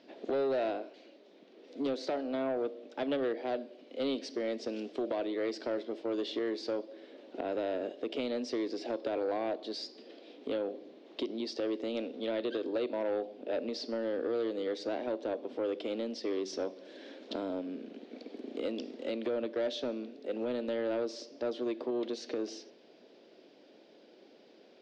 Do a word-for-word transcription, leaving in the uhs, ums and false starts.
Well, uh, you know, starting now with, I've never had any experience in full body race cars before this year, so uh, the the K and N series has helped out a lot. Just, you know, getting used to everything, and you know, I did a late model at New Smyrna earlier in the year, so that helped out before the K and N series. So, um, and and going to Gresham and winning there, that was that was really cool, just because